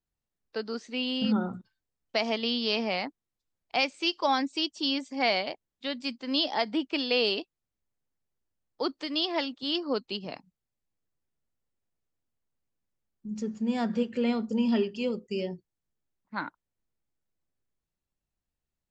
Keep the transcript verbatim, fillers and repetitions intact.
तो दूसरी हाँ। पहेली ये है, ऐसी कौन सी चीज है जो जितनी अधिक ले उतनी हल्की होती है। जितनी अधिक लें उतनी हल्की होती है। हाँ।